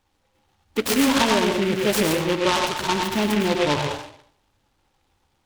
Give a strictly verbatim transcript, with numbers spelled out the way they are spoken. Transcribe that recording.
The two highways in the city were brought to Constantinople.